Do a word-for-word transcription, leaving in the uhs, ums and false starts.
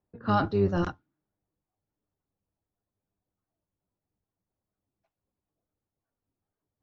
We can't mm-hmm. do that.